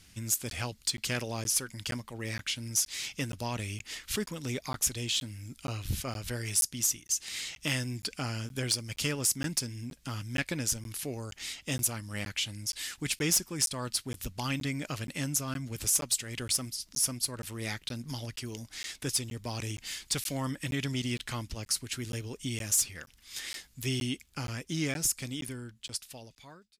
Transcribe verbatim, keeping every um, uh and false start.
that help to catalyze certain chemical reactions in the body, frequently oxidation of uh, various species. And uh, there's a Michaelis-Menten uh, mechanism for enzyme reactions, which basically starts with the binding of an enzyme with a substrate or some, some sort of reactant molecule that's in your body to form an intermediate complex, which we label E S here. The uh, E S can either just fall apart